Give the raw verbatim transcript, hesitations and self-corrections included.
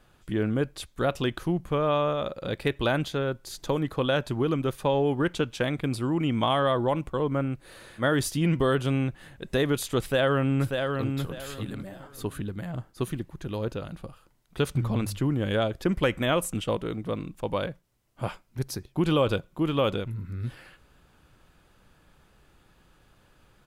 Spielen mit Bradley Cooper, äh, Cate Blanchett, Toni Collette, Willem Dafoe, Richard Jenkins, Rooney Mara, Ron Perlman, Mary Steenburgen, David Strathairn, Theron, und, und viele mehr. So viele mehr. So viele gute Leute einfach. Clifton mhm. Collins Junior, ja. Tim Blake Nelson schaut irgendwann vorbei. Ha, witzig. Gute Leute, gute Leute. Mhm.